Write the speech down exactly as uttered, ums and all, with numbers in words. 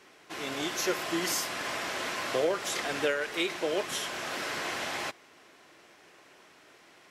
in each of these boards, and there are eight boards.